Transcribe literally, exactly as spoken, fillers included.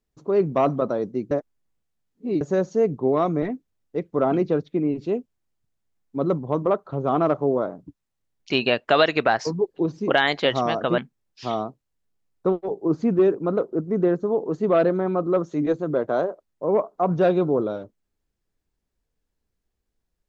उसको एक बात बताई थी कि ऐसे ऐसे गोवा में एक पुरानी चर्च के नीचे मतलब बहुत बड़ा खजाना रखा हुआ है। ठीक है, कबर के पास। और वो उसी पुराने चर्च में हाँ कबर। ठीक हाँ। तो वो उसी देर मतलब इतनी देर से वो उसी बारे में मतलब सीरियस में बैठा है और वो अब जाके बोला है।